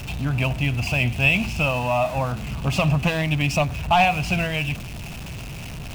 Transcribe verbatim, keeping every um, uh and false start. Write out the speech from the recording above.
you're guilty of the same thing. So, uh, or or some preparing to be some. I have a seminary education.